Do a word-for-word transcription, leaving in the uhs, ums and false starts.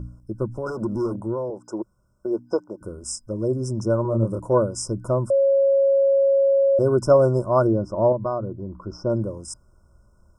He purported to be a grove to the picnickers, the ladies and gentlemen of the chorus, had come from. They were telling the audience all about it in crescendos.